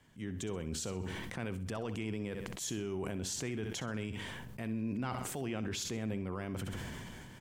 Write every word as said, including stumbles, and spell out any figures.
you're doing. So kind of delegating it to an estate attorney and not fully understanding the ramifications.